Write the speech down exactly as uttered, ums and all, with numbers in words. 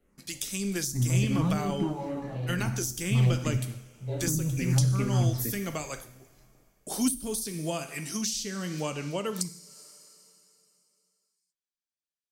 became this game about, or not this game, but like this like internal thing about like who's posting what and who's sharing what and what are we